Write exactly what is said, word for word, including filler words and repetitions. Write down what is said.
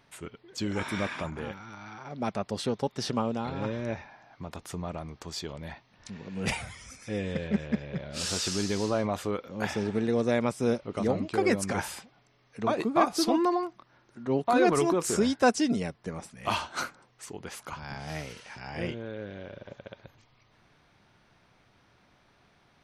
じゅうがつだったんで、あまた年を取ってしまうな、えー、またつまらぬ年をね、えー、お久しぶりでございます。お久しぶりでございます。よんかげつか。ろくがつのそんなもんろくがつのついたちにやってますね。あ、そうですか。はいはい、え